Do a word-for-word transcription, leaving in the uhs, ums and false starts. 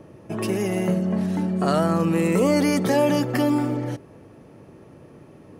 के आ मेरी धड़कन